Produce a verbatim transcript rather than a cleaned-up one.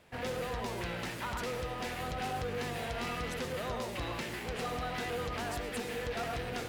I took all my diamonds to Rome. Cause all my people passed me to get up in a